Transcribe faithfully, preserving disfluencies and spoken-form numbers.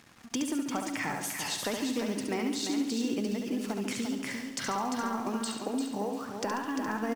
In diesem Podcast sprechen wir mit Menschen, die inmitten von Krieg, Trauma und Umbruch daran arbeiten,